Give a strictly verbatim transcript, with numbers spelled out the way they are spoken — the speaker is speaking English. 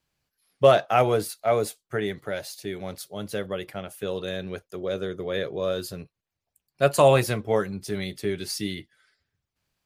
But I was I was pretty impressed too once once everybody kind of filled in with the weather the way it was, and that's always important to me too, to see